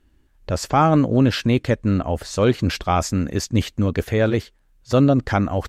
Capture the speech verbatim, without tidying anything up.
Das Fahren ohne Schneeketten auf solchen Straßen ist nicht nur gefährlich, sondern kann auch